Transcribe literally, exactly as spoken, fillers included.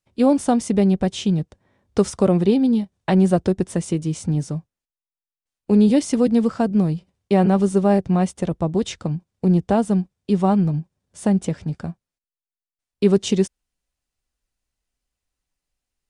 и он сам себя не починит, то в скором времени они затопят соседей снизу. У нее сегодня выходной, и она вызывает мастера по бочкам, унитазам и ваннам, сантехника. И вот через